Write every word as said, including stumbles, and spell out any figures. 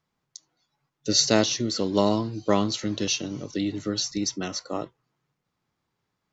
The statue is a long, bronze rendition of the university's mascot.